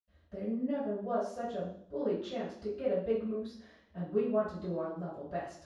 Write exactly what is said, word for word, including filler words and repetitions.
There never was such a bully chance to get a big moose, and we want to do our level best.